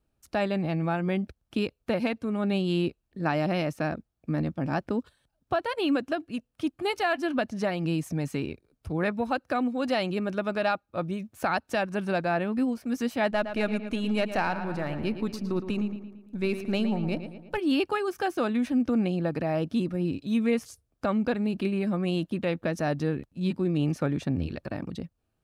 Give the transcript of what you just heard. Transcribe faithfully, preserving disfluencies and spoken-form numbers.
Style and environment के तहत उन्होंने ये लाया है, ऐसा मैंने पढ़ा। तो पता नहीं मतलब कितने चार्जर बच जाएंगे इसमें से, थोड़े बहुत कम हो जाएंगे। मतलब अगर आप अभी सात चार्जर लगा रहे होगे उसमें से शायद आपके अभी तीन या चार हो जाएंगे, कुछ दो तीन वेस्ट नहीं होंगे। पर ये कोई उसका सॉल्यूशन तो नहीं लग रहा है कि भाई ई वेस्ट कम करने के लिए हमें एक ही टाइप का चार्जर, ये कोई मेन सॉल्यूशन नहीं लग रहा है मुझे।